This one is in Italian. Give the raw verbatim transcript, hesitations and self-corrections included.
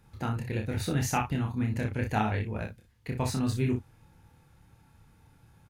È importante che le persone sappiano come interpretare il web, che possano sviluppare